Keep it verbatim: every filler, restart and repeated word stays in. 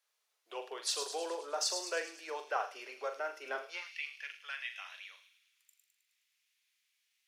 Dopo il sorvolo, la sonda inviò dati riguardanti l'ambiente interplanetario.